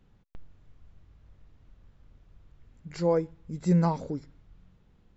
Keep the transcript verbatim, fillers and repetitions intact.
джой иди нахуй